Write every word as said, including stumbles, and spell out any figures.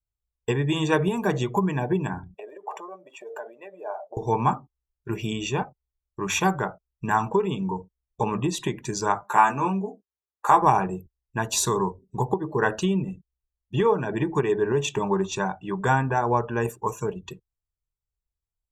Ebibinja by'engagi ikumi na bina ebirikutura omu bicweka bina ebya Buhoma, Ruhiija, Rushaga, Nankuringo omu disitulikiti za Kanungu, Kabale na Kisoro nk'oku bikuratiine byona birikureebererwa ekitongole kya Uganda Wildlife Authority.